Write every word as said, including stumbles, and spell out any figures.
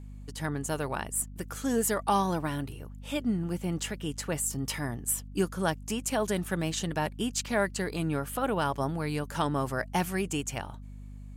determines otherwise. The clues are all around you, hidden within tricky twists and turns. You'll collect detailed information about each character in your photo album where you'll comb over every detail.